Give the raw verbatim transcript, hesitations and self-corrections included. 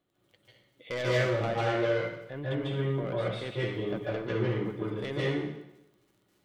Air was higher, entering or escaping at the rim within